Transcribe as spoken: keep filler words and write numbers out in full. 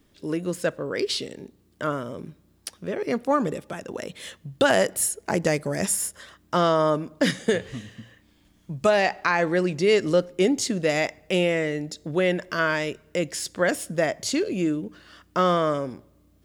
legal separation. Um, very informative, by the way. But I digress. Um, but I really did look into that. And when I expressed that to you, um,